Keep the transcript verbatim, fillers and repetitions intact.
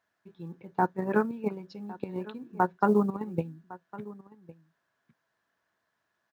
Eta Pedro Miguel Etxenikerekin bazkaldu nuen behin.